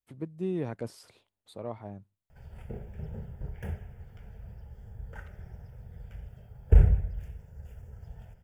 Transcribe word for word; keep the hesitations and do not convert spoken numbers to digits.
في البيت دي هكسل بصراحة يعني.